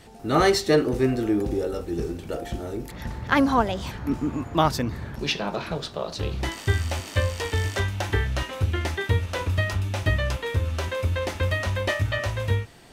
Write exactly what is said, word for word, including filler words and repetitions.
Nice, gentle Vindaloo will be a lovely little introduction, I think. I'm Holly. M M Martin. We should have a house party.